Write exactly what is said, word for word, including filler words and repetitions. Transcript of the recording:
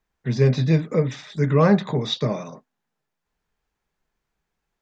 Representative of the grindcore style.